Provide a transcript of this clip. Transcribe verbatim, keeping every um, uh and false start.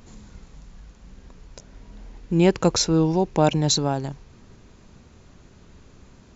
нет как своего парня звали